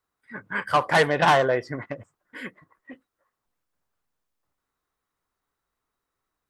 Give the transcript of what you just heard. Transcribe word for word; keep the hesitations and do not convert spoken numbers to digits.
เข้าใกล้ไม่ได้เลยใช่ไหม